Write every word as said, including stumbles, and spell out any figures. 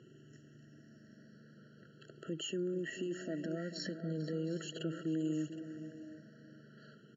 Почему фифа двадцать не дает штрафные?